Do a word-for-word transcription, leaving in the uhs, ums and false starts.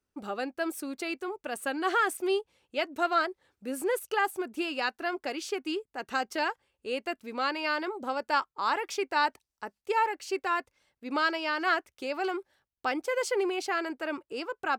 भवन्तं सूचयितुं प्रसन्नः अस्मि यत् भवान् ब्युसिनेस् क्लास् मध्ये यात्रां करिष्यति तथा च एतत् विमानयानं भवता आरक्षितात् अत्यारक्षितात् विमानयानात् केवलं पञ्चदश निमेषानन्तरम् एव प्राप्यते।